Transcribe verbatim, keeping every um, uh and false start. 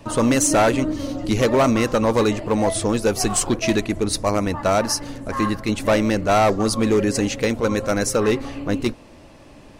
Sua mensagem que regulamenta a nova lei de promoções deve ser discutida aqui pelos parlamentares. Acredito que a gente vai emendar algumas melhorias que a gente quer implementar nessa lei, mas tem